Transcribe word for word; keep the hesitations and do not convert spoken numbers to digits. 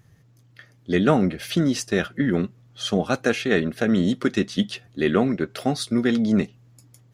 Les langues finistère-huon sont rattachées à une famille hypothétique, les langues de Trans-Nouvelle-Guinée.